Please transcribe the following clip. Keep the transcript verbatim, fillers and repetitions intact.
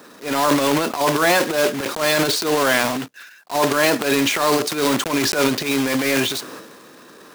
in our moment. I'll grant that the Klan is still around. I'll grant that in Charlottesville in twenty seventeen they managed to